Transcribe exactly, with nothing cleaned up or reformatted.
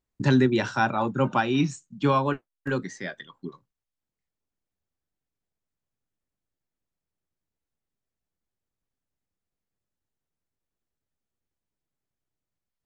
Tal de viajar a otro país, yo hago lo que sea, te lo juro.